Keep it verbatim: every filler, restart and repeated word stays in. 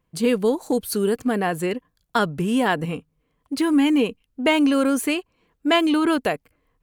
مجھے وہ خوبصورت مناظر اب بھی یاد ہیں جو میں نے بنگلورو سے منگلورو تک